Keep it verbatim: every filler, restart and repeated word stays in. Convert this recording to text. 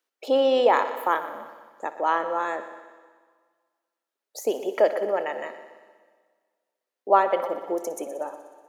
พี่อยากฟังจากว่านว่าสิ่งที่เกิดขึ้นวันนั้นน่ะว่านเป็นคนพูดจริงๆหรือเปล่า